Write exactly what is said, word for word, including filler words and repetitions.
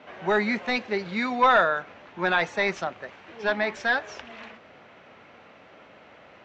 where you think that you were when I say something. Does that make sense?